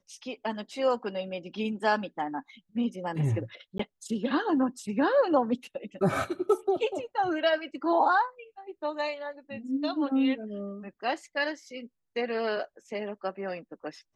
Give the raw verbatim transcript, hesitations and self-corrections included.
あの中央区のイメージ、銀座みたいなイメージなんですけど、いや、違うの、違うのみたいな。敷地の裏道、怖いの人がいなくて、しかもね、昔から知ってる聖路加病院とか知っ